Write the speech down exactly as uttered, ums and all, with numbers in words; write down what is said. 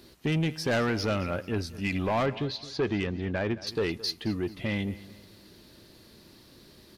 Phoenix, Arizona is the largest city in the United States to retain